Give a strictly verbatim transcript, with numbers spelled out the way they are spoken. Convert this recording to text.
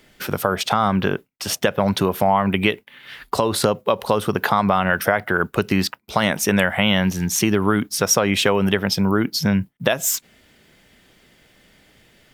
for the first time to to step onto a farm, to get close up, up close with a combine or a tractor, put these plants in their hands and see the roots. I saw you showing the difference in roots, and that's